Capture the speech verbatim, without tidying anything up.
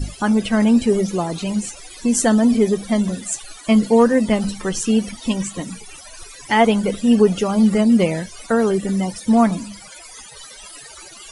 On returning to his lodgings, he summoned his attendants and ordered them to proceed to Kingston, adding that he would join them there early the next morning.